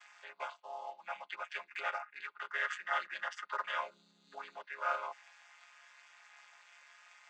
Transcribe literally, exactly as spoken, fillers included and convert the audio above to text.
eh, bajo una motivación clara. Y yo creo que al final viene a este torneo muy motivado.